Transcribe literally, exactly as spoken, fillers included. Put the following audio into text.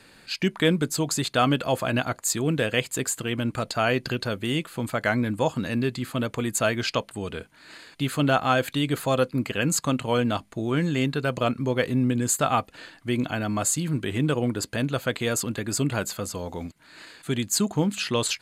Stübgen bezog sich damit auf eine Aktion der rechtsextremen Partei Dritter Weg vom vergangenen Wochenende, die von der Polizei gestoppt wurde. Die von der AfD geforderten Grenzkontrollen nach Polen lehnte der Brandenburger Innenminister ab, wegen einer massiven Behinderung des Pendlerverkehrs und der Gesundheitsversorgung. Für die Zukunft schloss